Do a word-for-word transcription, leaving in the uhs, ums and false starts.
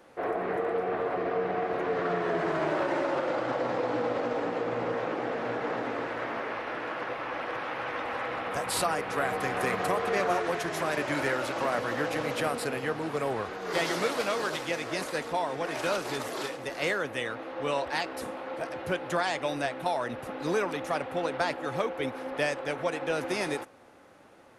That side drafting thing. Talk to me about what you're trying to do there as a driver. You're Jimmie Johnson, and you're moving over. Yeah, you're moving over to get against that car. What it does is the, the air there will act, uh, put drag on that car and literally try to pull it back. You're hoping that, that what it does then, it